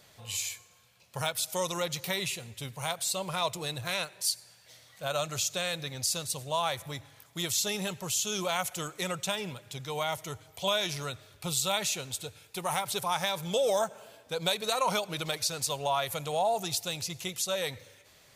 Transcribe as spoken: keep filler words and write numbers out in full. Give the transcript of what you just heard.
perhaps further education, to perhaps somehow to enhance that understanding and sense of life. We, we have seen him pursue after entertainment, to go after pleasure and possessions, to, to perhaps if I have more, that maybe that'll help me to make sense of life. And to all these things, he keeps saying,